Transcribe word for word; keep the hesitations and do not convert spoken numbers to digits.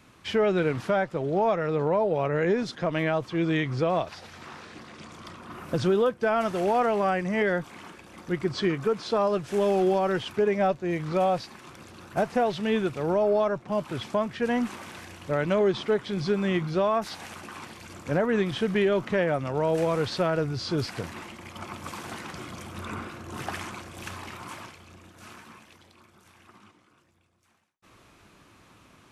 Sure that in fact the water, the raw water, is coming out through the exhaust. As we look down at the water line here, we can see a good solid flow of water spitting out the exhaust. That tells me that the raw water pump is functioning. There are no restrictions in the exhaust, and everything should be okay on the raw water side of the system.